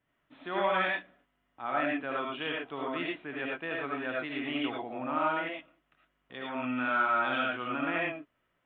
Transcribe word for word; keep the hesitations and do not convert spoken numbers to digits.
Azione avente all'oggetto liste di attesa degli asili nido comunali e un, un aggiornamento